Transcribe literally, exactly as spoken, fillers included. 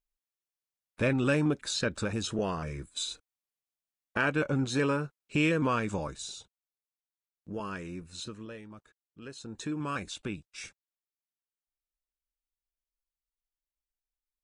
Then Lamech said to his wives, Ada and Zillah, hear my voice. Wives of Lamech, listen to my speech.